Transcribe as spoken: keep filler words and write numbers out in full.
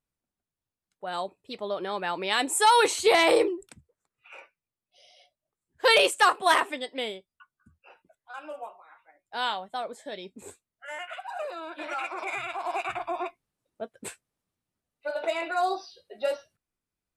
Well, people don't know about me. I'm so ashamed! Hoodie, stop laughing at me! I'm the one laughing. Oh, I thought it was Hoodie. What the? For the fangirls, just